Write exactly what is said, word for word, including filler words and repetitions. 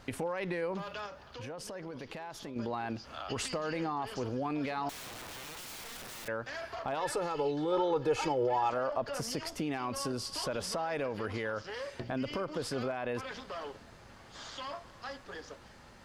Before I do, just like with the casting blend, we're starting off with one gallon. I also have a little additional water, up to sixteen ounces, set aside over here, and the purpose of that is